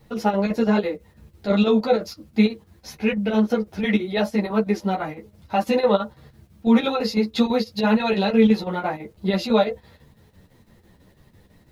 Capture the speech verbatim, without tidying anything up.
सांगायचं झाले तर लवकरच ती स्ट्रीट डान्सर थ्री डी या सिनेमात दिसणार आहे. हा सिनेमा पुढील वर्षी चोवीस जानेवारीला रिलीज होणार आहे. याशिवाय